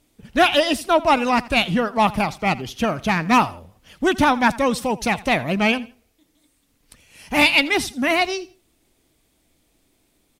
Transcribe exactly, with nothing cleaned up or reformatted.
Now, it's nobody like that here at Rock House Baptist Church, I know. We're talking about those folks out there, amen? And, and Miss Maddie,